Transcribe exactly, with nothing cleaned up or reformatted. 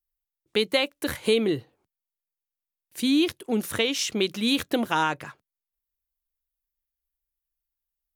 Bedeckter Himmel. Feucht und frisch mit leichtem Regen.